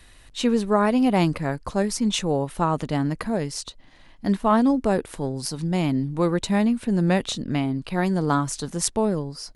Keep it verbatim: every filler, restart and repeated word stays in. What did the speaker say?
She was riding at anchor close inshore farther down the coast, and final boatfuls of men were returning from the merchantman carrying the last of the spoils.